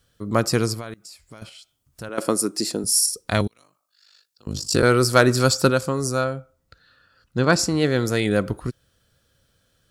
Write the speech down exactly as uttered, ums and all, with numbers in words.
macie rozwalić wasz telefon za tysiąc euro, to możecie rozwalić wasz telefon za, no właśnie nie wiem za ile, bo kur...